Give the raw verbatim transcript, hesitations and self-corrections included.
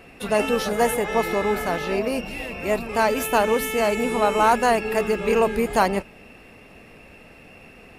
Da je tu šezdeset posto Rusa živi, jer ta ista Rusija i njihova vlada je kad je bilo pitanje